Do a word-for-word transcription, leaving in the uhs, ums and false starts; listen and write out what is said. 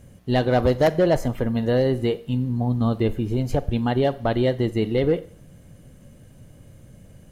La gravedad de las enfermedades de inmunodeficiencia primaria varía desde leve